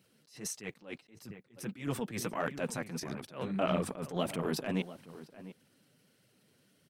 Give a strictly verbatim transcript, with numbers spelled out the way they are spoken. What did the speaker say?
artistic, like it's a it's a beautiful piece of art, that second season of of, of The Leftovers, and the